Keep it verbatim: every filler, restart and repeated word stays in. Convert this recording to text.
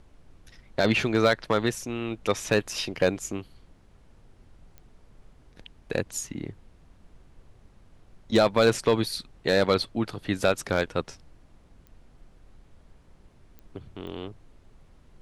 Ja, wie schon gesagt, mein Wissen, das hält sich in Grenzen. Dead Sea. Ja, weil es, glaube ich, ja, ja, weil es ultra viel Salzgehalt hat. Mhm.